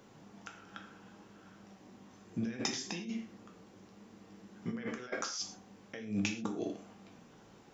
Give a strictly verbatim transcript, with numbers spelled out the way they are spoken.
Dentiste, Mepilex, and Ginkgo.